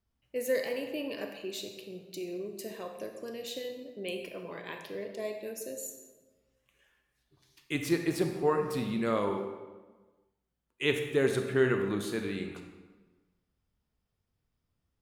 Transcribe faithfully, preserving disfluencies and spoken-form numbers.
Is there anything a patient can do to help their clinician make a more accurate diagnosis? It's it's important to, you know, if there's a period of lucidity